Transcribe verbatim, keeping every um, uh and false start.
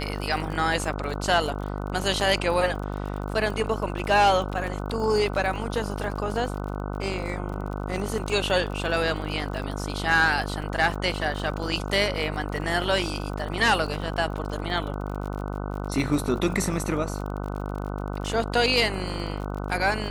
eh, digamos, no desaprovecharla. Más allá de que, bueno, fueron tiempos complicados para el estudio y para muchas otras cosas, eh, en ese sentido yo, yo lo veo muy bien también. Si ya, ya entraste, ya, ya pudiste eh, mantenerlo y, y terminarlo, que ya estás por terminarlo. Sí, justo. ¿Tú en qué semestre vas? Yo estoy en acá en